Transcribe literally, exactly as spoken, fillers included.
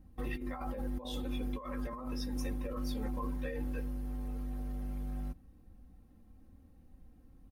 notificate possono effettuare chiamate senza interazione con l'utente.